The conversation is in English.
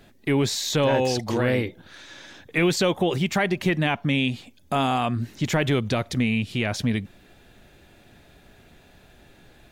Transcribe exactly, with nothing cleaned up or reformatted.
It was so That's great. great. It was so cool. He tried to kidnap me. Um, he tried to abduct me. He asked me to